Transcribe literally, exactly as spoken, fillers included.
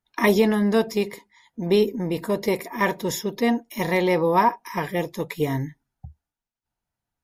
Haien ondotik, bi bikotek hartu zuten erreleboa agertokian.